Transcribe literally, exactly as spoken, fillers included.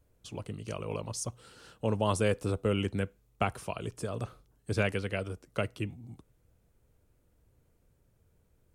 sullakin mikä oli olemassa, on vaan se, että sä pöllit ne backfilet sieltä, ja sen jälkeen sä käytät kaikki